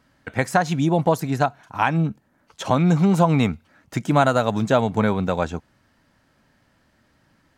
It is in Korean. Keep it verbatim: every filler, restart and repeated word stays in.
백사십이 번 버스기사 안전흥성님 듣기만 하다가 문자 한번 보내본다고 하셨고